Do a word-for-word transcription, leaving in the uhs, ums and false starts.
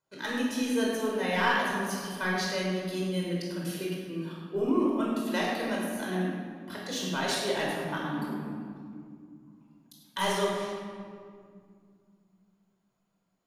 Angeteasert so, na ja, also muss ich die Frage stellen: „Wie gehen wir mit Konflikten um?“ Und vielleicht können wir uns das an 'nem praktischen Beispiel einfach mal angucken. Also